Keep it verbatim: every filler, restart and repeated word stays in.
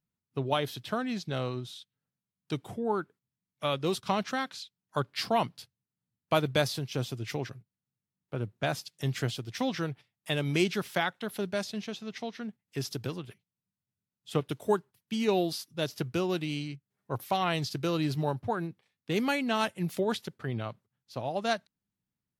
the wife's attorneys knows, the court, uh, those contracts are trumped by the best interest of the children, by the best interest of the children. And a major factor for the best interest of the children is stability. So if the court feels that stability or finds stability is more important, they might not enforce the prenup. So all that